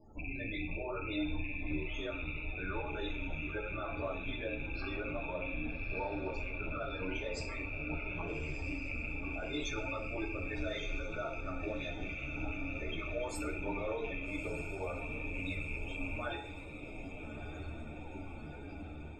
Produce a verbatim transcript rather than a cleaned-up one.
إن من قولهم يوشيم الوضع كتنا طالبا سيدنا الله وهو центральный участник. А вечером над полем потрясающий закат на фоне таких острых, благородных видов гор. Маленький